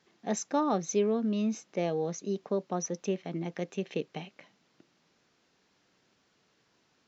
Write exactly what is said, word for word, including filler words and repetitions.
a score of zero means there was equal positive and negative feedback.